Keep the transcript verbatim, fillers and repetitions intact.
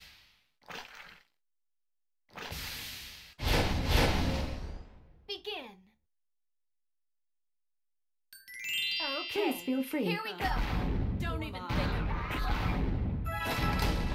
Begin. Okay. Please feel free. Here we go. Don't even think about it.